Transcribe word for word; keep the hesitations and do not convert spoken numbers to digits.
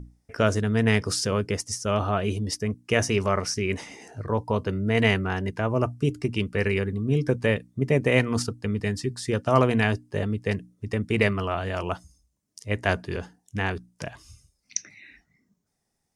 aikaa siinä menee, kun se oikeasti saadaan ihmisten käsivarsiin rokote menemään, niin tämä voi olla pitkäkin periodi, niin miltä te, miten te ennustatte, miten syksy ja talvi näyttää ja miten, miten pidemmällä ajalla etätyö näyttää?